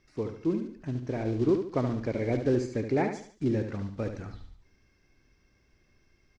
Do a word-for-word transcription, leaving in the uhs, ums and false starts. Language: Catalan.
Fortuny entrà al grup com a encarregat dels teclats i la trompeta.